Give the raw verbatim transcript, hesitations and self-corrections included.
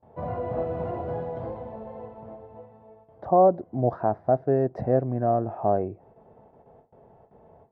تاد مخفف ترمینال های